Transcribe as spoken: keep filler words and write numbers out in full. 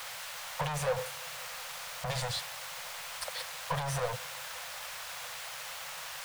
Por exemplo, diz-nos, por exemplo,